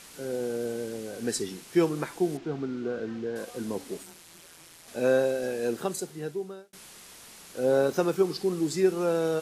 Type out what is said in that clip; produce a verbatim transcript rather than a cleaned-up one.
مساجين فيهم المحكوم وفيهم الموقوف. الخمسه في هذوما ثم فيهم شكون الوزير